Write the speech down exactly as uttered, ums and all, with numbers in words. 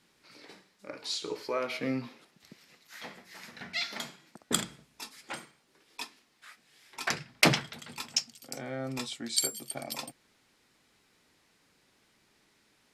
That's still flashing. And let's reset the panel.